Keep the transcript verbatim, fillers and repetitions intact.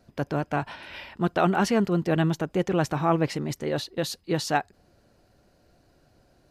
Mutta, tuota, mutta on asiantuntijoina tietynlaista halveksimista, jos, jos, jos sä